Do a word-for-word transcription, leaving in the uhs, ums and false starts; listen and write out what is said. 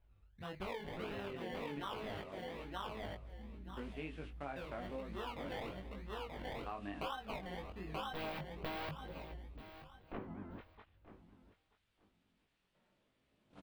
Through Jesus Christ our Lord. Amen.